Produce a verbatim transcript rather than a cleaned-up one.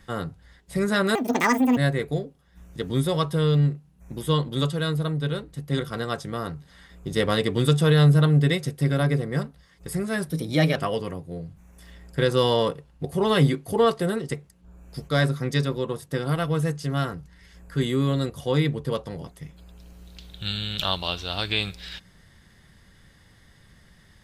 생산은 해야 되고, 이제 문서 같은 문서, 문서 처리하는 사람들은 재택을 가능하지만, 이제 만약에 문서 처리하는 사람들이 재택을 하게 되면 생산에서도 이제 이야기가 나오더라고. 그래서 뭐 코로나 이후, 코로나 때는 이제 국가에서 강제적으로 재택을 하라고 해서 했지만 그 이후로는 거의 못 해봤던 것 같아. 음, 아, 맞아. 하긴